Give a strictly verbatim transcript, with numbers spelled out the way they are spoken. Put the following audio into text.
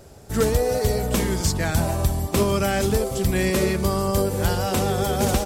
Grave to the sky, Lord, I lift your name on high.